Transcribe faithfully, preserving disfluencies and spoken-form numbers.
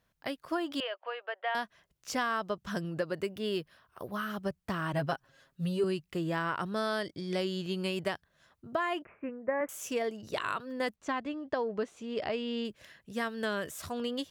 ꯑꯩꯈꯣꯏꯒꯤ ꯑꯀꯣꯏꯕꯗ ꯆꯥꯕ ꯐꯪꯗꯕꯗꯒꯤ ꯑꯋꯥꯕ ꯇꯥꯔꯕ ꯃꯤꯑꯣꯏ ꯀꯌꯥ ꯑꯃ ꯂꯩꯔꯤꯉꯩꯗ ꯕꯥꯏꯛꯁꯤꯡꯗ ꯁꯦꯜ ꯌꯥꯝꯅ ꯆꯥꯗꯤꯡ ꯇꯧꯕꯁꯤ ꯑꯩ ꯌꯥꯝꯅ ꯁꯥꯎꯅꯤꯡꯢ꯫